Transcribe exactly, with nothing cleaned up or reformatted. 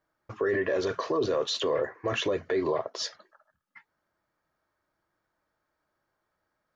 Operated as a closeout store, much like Big Lots.